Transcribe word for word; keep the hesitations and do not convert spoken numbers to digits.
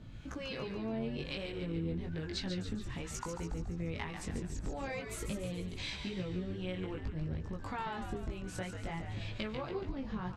Roy and Lillian have known each other since high school. They've been very active in sports, and you know, Lillian would play like lacrosse and things like that, and Roy would play hockey.